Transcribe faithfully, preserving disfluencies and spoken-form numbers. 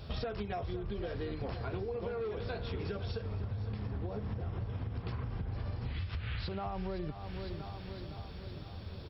upset me now if you would do that anymore. I don't want to really upset you. He's upset. What? So now I'm ready to... I'm ready to